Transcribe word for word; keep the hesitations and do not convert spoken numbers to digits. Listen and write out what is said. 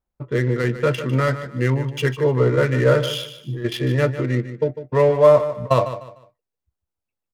Baten gaitasunak neurtzeko berariaz diseinaturiko proba da.